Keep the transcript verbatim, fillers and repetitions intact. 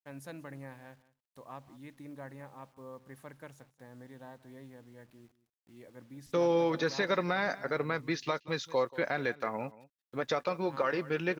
Pension बढ़िया है। तो आप ये तीन गाड़ियाँ आप प्रेफर कर सकते हैं। मेरी राय तो यही है भैया कि ये अगर बीस लाख तो तक आप जैसे जा अगर सकते मैं हैं अगर मैं बीस लाख में स्कॉर्पियो एन लेता हूँ, तो मैं चाहता हूँ कि वो गाड़ी मेरे लिए